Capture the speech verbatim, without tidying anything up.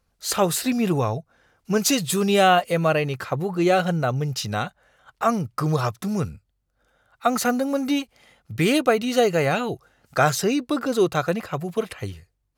सावस्रि मिरुआव मोनसे जुनिया एम आर आइनि खाबु गैया होन्ना मिन्थिना आं गोमोहाबदोंमोन। आं सानदोंमोन दि बे बायदि जायगायाव गासैबो गोजौ थाखोनि खाबुफोर थायो।